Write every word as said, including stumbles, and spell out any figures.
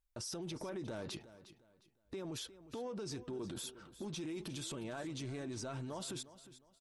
ação de qualidade. Temos, todas e todos, o direito de sonhar e de realizar nossos